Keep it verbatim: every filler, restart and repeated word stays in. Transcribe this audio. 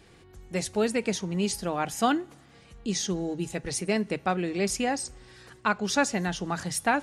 después de que su ministro Garzón y su vicepresidente Pablo Iglesias acusasen a Su Majestad